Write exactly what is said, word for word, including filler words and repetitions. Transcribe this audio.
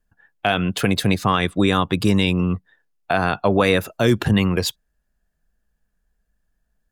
um, twenty twenty-five, we are beginning uh, a way of opening this